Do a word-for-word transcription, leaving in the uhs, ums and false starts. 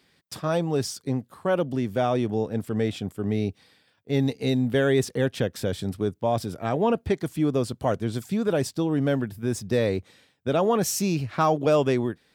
timeless, incredibly valuable information for me in in various air check sessions with bosses. And I want to pick a few of those apart. There's a few that I still remember to this day that I want to see how well they were